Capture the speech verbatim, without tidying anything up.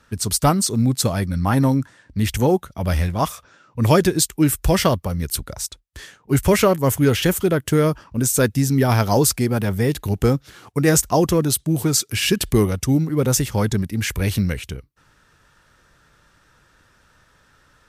Mit Substanz und Mut zur eigenen Meinung, nicht Vogue, aber hellwach. Und heute ist Ulf Poschardt bei mir zu Gast. Ulf Poschardt war früher Chefredakteur und ist seit diesem Jahr Herausgeber der Weltgruppe. Und er ist Autor des Buches Shitbürgertum, über das ich heute mit ihm sprechen möchte.